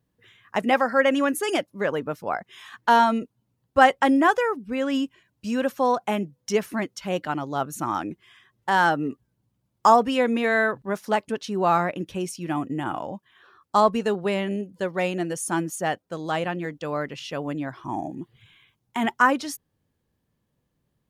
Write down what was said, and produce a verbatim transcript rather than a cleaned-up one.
I've never heard anyone sing it really before. Um, but another really beautiful and different take on a love song. Um, I'll be your mirror, reflect what you are in case you don't know. I'll be the wind, the rain, and the sunset, the light on your door to show when you're home. And I just,